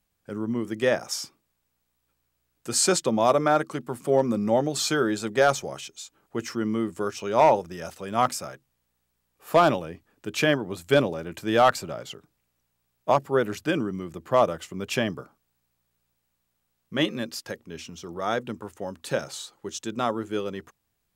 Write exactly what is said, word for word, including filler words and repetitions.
and remove the gas. The system automatically performed the normal series of gas washes, which removed virtually all of the ethylene oxide. Finally, the chamber was ventilated to the oxidizer. Operators then removed the products from the chamber. Maintenance technicians arrived and performed tests, which did not reveal any